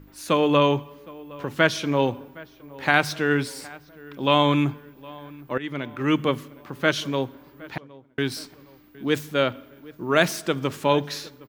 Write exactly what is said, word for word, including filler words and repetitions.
solo, professional pastors, alone, or even a group of professional pastors with the rest of the folks